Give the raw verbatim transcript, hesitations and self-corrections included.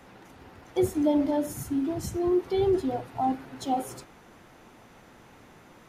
Is Linda seriously in danger or just...